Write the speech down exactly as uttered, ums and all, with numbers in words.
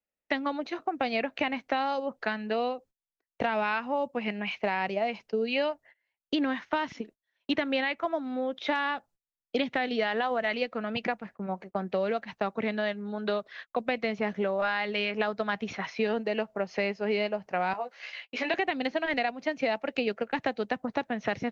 Tengo muchos compañeros que han estado buscando trabajo pues en nuestra área de estudio y no es fácil. Y también hay como mucha inestabilidad laboral y económica, pues como que con todo lo que está ocurriendo en el mundo, competencias globales, la automatización de los procesos y de los trabajos. Y siento que también eso nos genera mucha ansiedad porque yo creo que hasta tú te has puesto a pensar si